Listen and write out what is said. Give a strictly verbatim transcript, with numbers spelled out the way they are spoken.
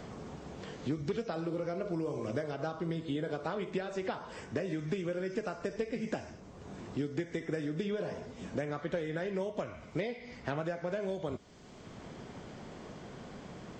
යුද්ධයට තල්ලු කරගන්න පුළුවන් වුණා. දැන් අද අපි මේ කියන කතාව ඉතිහාස එකක්. දැන් යුද්ධ ඉවර වෙච්ච තත්ත්වෙත් එක්ක හිතයි. යුද්ධෙත් එක්ක දැන් යුද්ධ ඉවරයි. දැන් අපිට ඒ නයින් ඕපන් නේ? හැම දෙයක්ම දැන් ඕපන්.